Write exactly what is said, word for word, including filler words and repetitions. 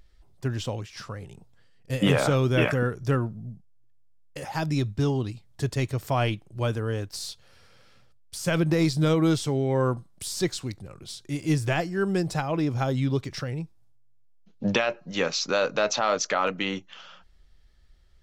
they're just always training. And, yeah, and so that yeah. they're, they're have the ability to take a fight, whether it's seven days notice or six week notice. Is that your mentality of how you look at training? That, yes, that that's how it's gotta be.